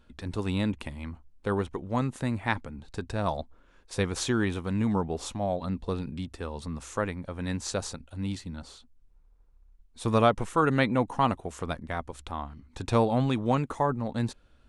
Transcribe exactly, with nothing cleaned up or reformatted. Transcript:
Until the end came, there was but one thing happened to tell, save a series of innumerable small unpleasant details and the fretting of an incessant uneasiness. So that I prefer to make no chronicle for that gap of time, to tell only one cardinal incident